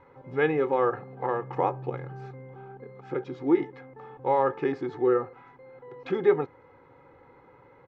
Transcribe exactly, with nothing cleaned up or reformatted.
Many of our, our crop plants, such as wheat, are cases where two different